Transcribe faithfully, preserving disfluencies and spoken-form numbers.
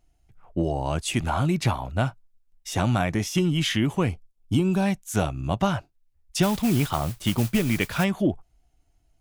我去哪里找呢？想买的心仪实惠，应该怎么办？交通银行提供便利的开户